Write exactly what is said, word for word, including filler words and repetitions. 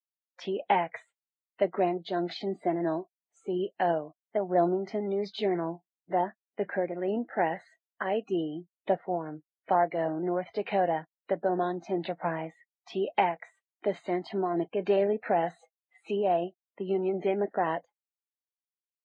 T X, the Grand Junction Sentinel, C O, the Wilmington News Journal, the, the Coeur d'Alene Press, I D, the Forum, Fargo, North Dakota, the Beaumont Enterprise, T X, the Santa Monica Daily Press, C A, the Union Democrat.